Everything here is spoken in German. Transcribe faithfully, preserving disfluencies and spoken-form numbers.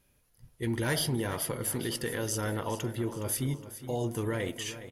Im gleichen Jahr veröffentlichte er seine Autobiographie "All the Rage".